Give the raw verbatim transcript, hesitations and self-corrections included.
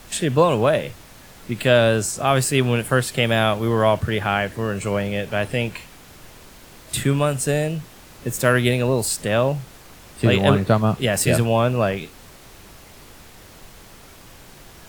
actually blown away. Because obviously when it first came out, we were all pretty hyped. We were enjoying it. But I think two months in, it started getting a little stale. Season like, one you're talking about? Yeah, season yeah. one. Like,